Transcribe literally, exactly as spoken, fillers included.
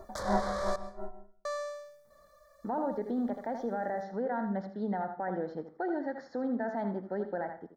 Valud ja pinged käsivarres või randmes piinavad paljusid, põhjuseks sundasendid või põletik.